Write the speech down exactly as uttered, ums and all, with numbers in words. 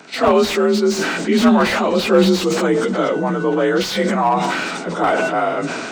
Trellis roses. These are more trellis roses with like the, one of the layers taken off. I've got uh,